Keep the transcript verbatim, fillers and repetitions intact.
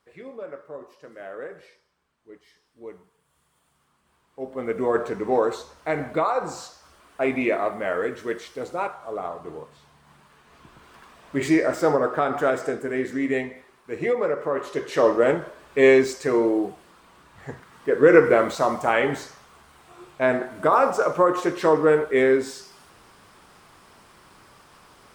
The human approach to marriage, which would open the door to divorce, and God's idea of marriage, which does not allow divorce. We see a similar contrast in today's reading. The human approach to children is to get rid of them sometimes, and God's approach to children is